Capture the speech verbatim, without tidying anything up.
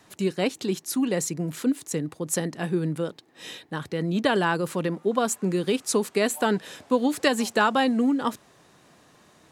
die rechtlich zulässigen fünfzehn Prozent erhöhen wird. Nach der Niederlage vor dem obersten Gerichtshof gestern beruft er sich dabei nun auf